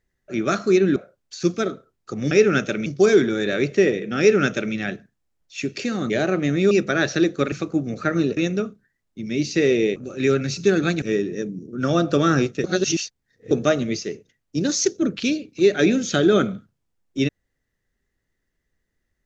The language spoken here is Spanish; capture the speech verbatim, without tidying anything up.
y bajo y era un lugar súper, como no era una terminal, un pueblo era, ¿viste? No era una terminal. Yo, ¿qué onda? Y agarra a mi amigo y pará, sale corriendo, fue como mojarme viendo y me dice, le digo, necesito ir al baño, eh, eh, no aguanto más, ¿viste? Acompaño, me dice. Y no sé por qué, eh, había un salón.